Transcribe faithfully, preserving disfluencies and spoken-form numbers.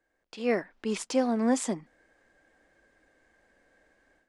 Dear, be still and listen.